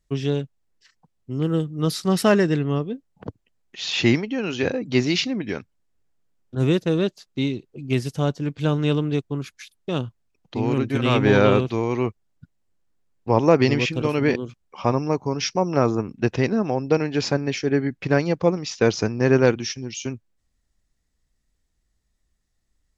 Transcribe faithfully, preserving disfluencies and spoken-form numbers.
Proje bunları nasıl nasıl halledelim abi? Şey mi diyorsunuz ya? Gezi işini mi diyorsun? Evet, evet, bir gezi tatili planlayalım diye konuşmuştuk ya. Doğru Bilmiyorum, diyorsun güney abi mi ya. olur, Doğru. Vallahi benim Muğla şimdi onu tarafı mı bir olur? hanımla konuşmam lazım detayını ama ondan önce seninle şöyle bir plan yapalım istersen. Nereler düşünürsün?